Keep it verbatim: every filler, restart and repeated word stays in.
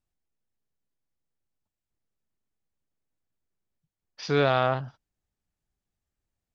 是啊，